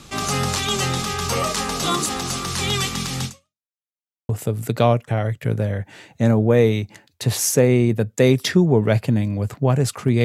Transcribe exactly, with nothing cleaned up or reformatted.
Of the God character there in a way to say that they too were reckoning with what is created.